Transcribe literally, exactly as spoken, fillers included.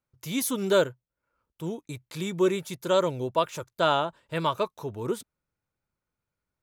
ती सुंदर! तूं इतलीं बरीं चित्रां रंगोवपाक शकता हें म्हाका खबरूच .